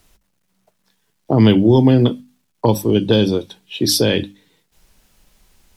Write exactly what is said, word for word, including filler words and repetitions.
"I'm a woman of the desert," she said.